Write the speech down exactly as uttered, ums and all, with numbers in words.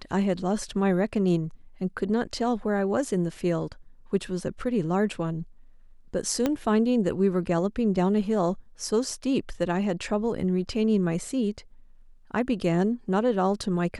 I had lost my reckoning, and could not tell where I was in the field, which was a pretty large one. But soon finding that we were galloping down a hill so steep that I had trouble in retaining my seat, I began, not at all to my